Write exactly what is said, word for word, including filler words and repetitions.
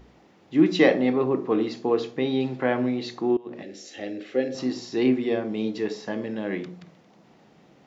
Joo Chiat Neighbourhood Police Post, Peiying Primary School and Saint Francis Xavier Major Seminary.